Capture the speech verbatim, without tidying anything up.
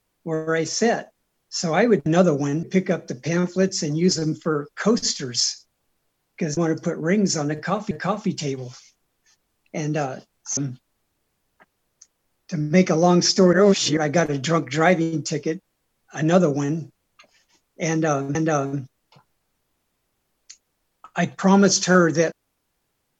where I sit. So I would another one, pick up the pamphlets and use them for coasters because I want to put rings on the coffee coffee table. And uh, some, to make a long story short, I got a drunk driving ticket, another one. And, um, and um, I promised her that